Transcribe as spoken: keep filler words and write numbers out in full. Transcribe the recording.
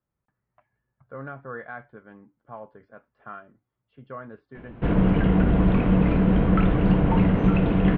Though not very active in politics at the time, she joined the student